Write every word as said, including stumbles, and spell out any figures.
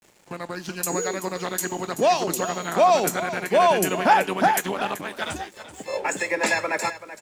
When I'm racing, you know I gotta go to try to keep up with the whoa, whoa, whoa, whoa, hey, hey. I stick in the nap and I come.